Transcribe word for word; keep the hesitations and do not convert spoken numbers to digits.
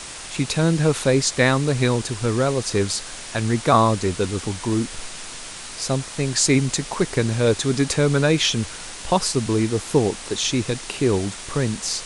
She turned her face down the hill to her relatives and regarded the little group. Something seemed to quicken her to a determination, possibly the thought that she had killed Prince.